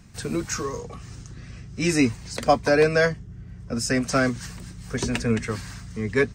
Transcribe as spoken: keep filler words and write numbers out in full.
to neutral. Easy, just pop that in there. At the same time, push it into neutral. And you're good.